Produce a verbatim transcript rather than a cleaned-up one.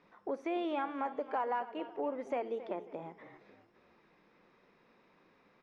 उसे ही हम मध्यकाल की पूर्व शैली कहते हैं।